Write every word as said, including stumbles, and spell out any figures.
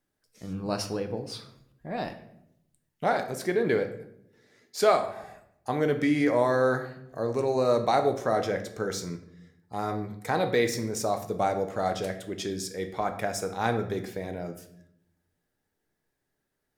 And less labels. All right. All right, let's get into it. So I'm going to be our, our little uh, Bible Project person. I'm kind of basing this off the Bible Project, which is a podcast that I'm a big fan of.